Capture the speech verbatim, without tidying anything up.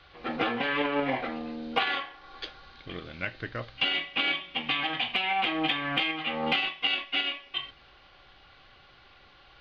Go to the neck pickup.